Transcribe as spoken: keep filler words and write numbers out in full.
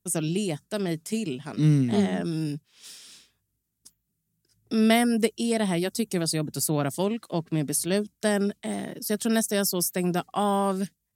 alltså, leta mig till han. Mm. Um, men det är det här, jag tycker det var så jobbigt att såra folk och med besluten. Uh, så jag tror nästan jag så stängde av